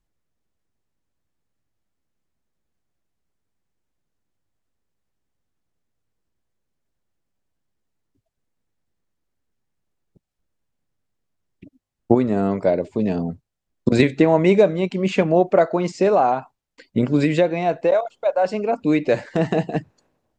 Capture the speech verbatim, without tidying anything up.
Fui não, cara, fui não. Inclusive tem uma amiga minha que me chamou pra conhecer lá. Inclusive já ganhei até hospedagem gratuita.